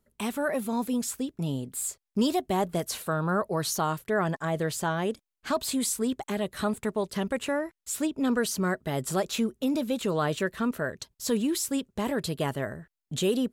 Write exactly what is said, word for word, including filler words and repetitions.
Ever-evolving sleep needs. Need a bed that's firmer or softer on either side? Helps you sleep at a comfortable temperature? Sleep Number Smart Beds let you individualize your comfort so you sleep better together. J D